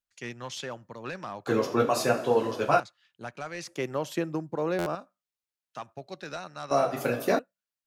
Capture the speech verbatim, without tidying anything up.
que no sea un problema. O que, que los problemas sean todos los demás. La clave es que no siendo un problema, tampoco te da nada diferencial.